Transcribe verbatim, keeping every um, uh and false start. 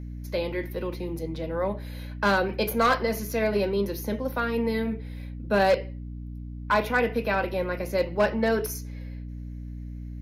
standard fiddle tunes in general. Um, it's not necessarily a means of simplifying them, but I try to pick out, again, like I said, what notes